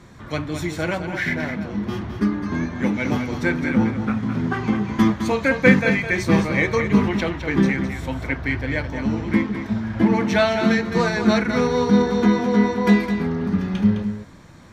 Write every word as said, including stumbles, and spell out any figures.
Quando si sarà mosciato, io me lo conserverò. Sono tre petali tesoro ed ognuno c'ha un pensiero. Sono tre petali a colori, uno giallo e due marroni.